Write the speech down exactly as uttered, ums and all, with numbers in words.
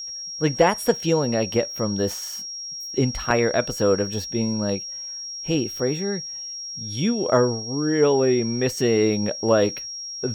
Like, that's the feeling I get from this entire episode of just being like, hey, Frasier, you are really missing, like,